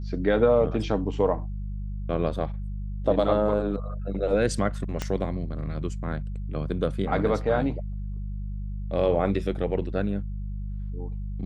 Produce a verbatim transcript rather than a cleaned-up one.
سجادة لا تنشف بسرعة. لا لا صح. طب لأن انا أكبر. انا دايس معاك في المشروع ده عموما، انا هدوس معاك لو هتبدأ فيه، انا دايس عجبك معاك. يعني؟ اه، وعندي فكرة برضو تانية.